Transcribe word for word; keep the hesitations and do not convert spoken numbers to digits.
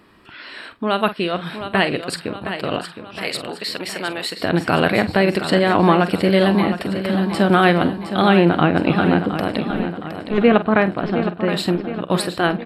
Mulla on vakio päivityskin tuolla Facebookissa, missä mä myös sitten aina gallerian päivityksen ja omallakin tililläni. Että se on aivan, aina aivan ihanaa kuin taide. Ja vielä parempaa se on, että jos se ostetaan